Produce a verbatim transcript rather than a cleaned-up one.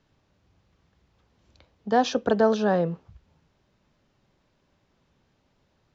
дашу продолжаем